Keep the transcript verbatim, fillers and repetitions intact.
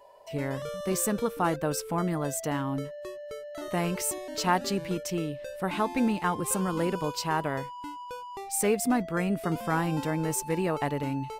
Here, they simplified those formulas down. Thanks, ChatGPT, for helping me out with some relatable chatter. Saves my brain from frying during this video editing.